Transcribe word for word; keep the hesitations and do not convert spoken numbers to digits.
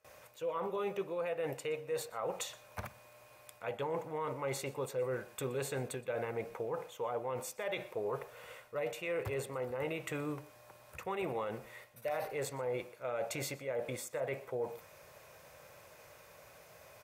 So I'm going to go ahead and take this out. I don't want my S Q L Server to listen to dynamic port, so I want static port. Right here is my ninety-two dot twenty-one. That is my uh, T C P I P static port.